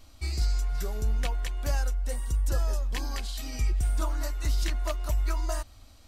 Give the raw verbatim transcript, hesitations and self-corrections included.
Don't know better than to talk this bullshit. Don't let this shit fuck up your mind.